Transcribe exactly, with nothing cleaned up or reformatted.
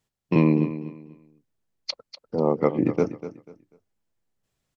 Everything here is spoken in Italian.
Mm, ho capito.